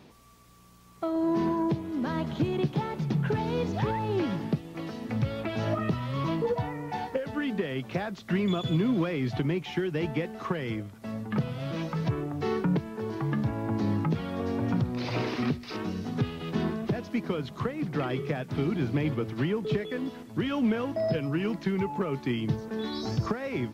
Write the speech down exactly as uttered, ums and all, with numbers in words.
Oh, my kitty cat craves dream. Every day, cats dream up new ways to make sure they get Crave. That's because Crave dry cat food is made with real chicken, real milk, and real tuna proteins. Crave.